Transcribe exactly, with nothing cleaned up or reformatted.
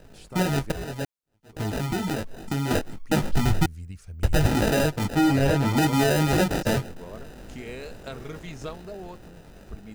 Vida e família. Agora, que é a revisão da outra.